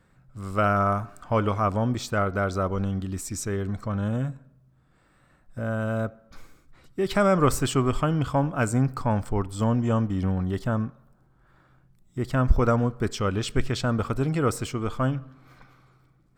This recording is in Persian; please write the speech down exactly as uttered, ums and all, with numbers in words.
و حال و هوام بیشتر در زبان انگلیسی سیر میکنه. یکم هم راستشو بخوایم میخوام از این کامفورت زون بیام بیرون، یکم یکم خودمو به چالش بکشم، به خاطر اینکه راستشو بخوایم